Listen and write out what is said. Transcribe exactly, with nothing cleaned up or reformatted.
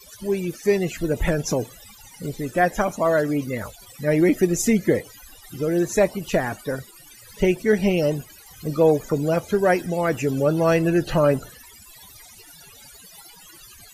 we finish with a pencil. You see, that's how far I read now. Now you ready for the secret? You go to the second chapter, take your hand and go from left to right margin, one line at a time.